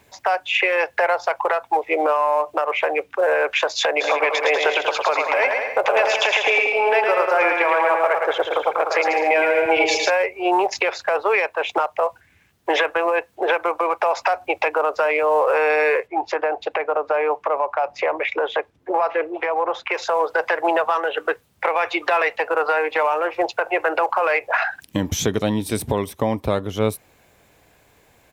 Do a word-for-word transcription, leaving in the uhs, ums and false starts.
Stać teraz akurat mówimy o naruszeniu przestrzeni powietrznej Rzeczypospolitej, natomiast wcześniej innego rodzaju działania o charakterze prowokacyjnym miały miejsce i nic nie wskazuje też na to, że były, żeby były to ostatni tego rodzaju y, incydent czy tego rodzaju prowokacja. Myślę, że władze białoruskie są zdeterminowane, żeby prowadzić dalej tego rodzaju działalność, więc pewnie będą kolejne. Przy granicy z Polską także